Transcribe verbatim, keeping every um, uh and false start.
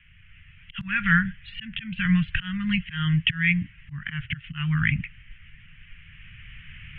However, symptoms are most commonly found during or after flowering.